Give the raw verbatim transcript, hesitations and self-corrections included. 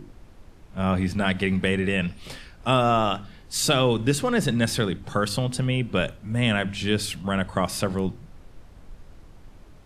Oh, he's not getting baited in. Uh, so this one isn't necessarily personal to me, but man, I've just run across several